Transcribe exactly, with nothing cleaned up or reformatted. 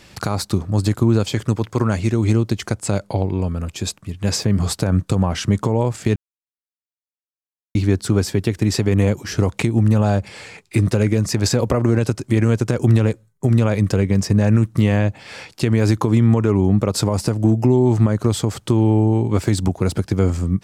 podcastu. Moc děkuji za všechnu podporu na herohero tečka co lomeno Čestmír. Dnes svým hostem Tomáš Mikolov, jeden vědců ve světě, který se věnuje už roky umělé inteligenci. Vy se opravdu věnujete, věnujete té umělé, umělé inteligenci, ne nutně těm jazykovým modelům. Pracoval jste v Google, v Microsoftu, ve Facebooku, respektive v